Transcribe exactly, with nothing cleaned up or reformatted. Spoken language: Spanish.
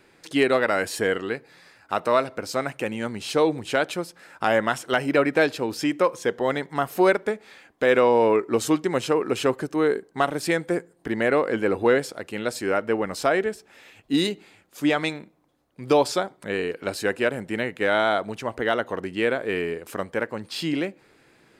Quiero agradecerle a todas las personas que han ido a mi show, muchachos. Además, la gira ahorita del showcito se pone más fuerte, pero los últimos shows, los shows que tuve más recientes, primero el de los jueves aquí en la ciudad de Buenos Aires, y fui a Mendoza, eh, la ciudad aquí de Argentina que queda mucho más pegada a la cordillera, eh, frontera con Chile.